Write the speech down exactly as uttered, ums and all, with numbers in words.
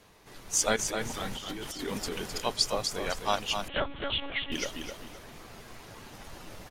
Seitdem rangiert sie unter den Topstars der japanischen Spieler.